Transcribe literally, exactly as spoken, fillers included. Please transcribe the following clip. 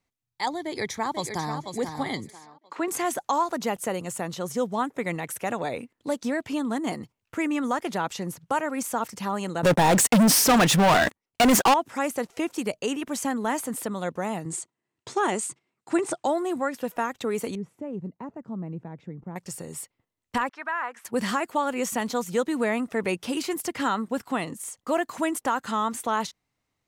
Elevate your travel style travel with style. Quince. Quince has all the jet-setting essentials you'll want for your next getaway, like European linen, premium luggage options, buttery soft Italian leather bags, and so much more. And is all priced at fifty to eighty percent less than similar brands. Plus, Quince only works with factories that use safe and ethical manufacturing practices. Pack your bags with high-quality essentials you'll be wearing for vacations to come with Quince. Go to quince dot com slash